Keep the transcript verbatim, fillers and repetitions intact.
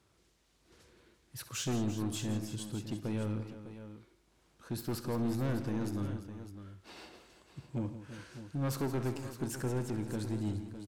искушение получается, что типа я... Христос сказал, не знаю, это я знаю. Вот. Насколько таких предсказателей каждый день.